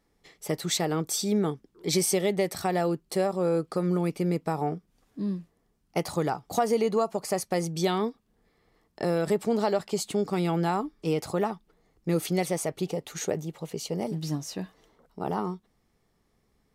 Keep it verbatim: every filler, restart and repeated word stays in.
Ça touche à l'intime. J'essaierai d'être à la hauteur euh, comme l'ont été mes parents. Mm. Être là. Croiser les doigts pour que ça se passe bien, euh, répondre à leurs questions quand il y en a, et être là. Mais au final, ça s'applique à tout choix de vie professionnel. Bien sûr. Voilà. Hein.